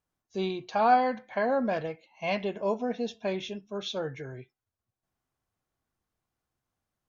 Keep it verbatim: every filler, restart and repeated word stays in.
The tired paramedic handed over his patient for surgery.